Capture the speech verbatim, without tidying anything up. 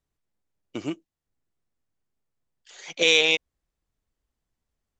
Ujú. Eh,